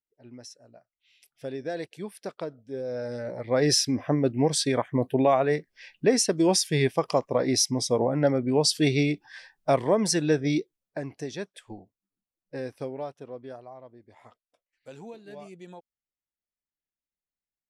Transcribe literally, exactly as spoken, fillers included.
المسألة. فلذلك يفتقد الرئيس محمد مرسي رحمة الله عليه ليس بوصفه فقط رئيس مصر، وإنما بوصفه الرمز الذي أنتجته ثورات الربيع العربي بحق، بل هو الذي و... بمو...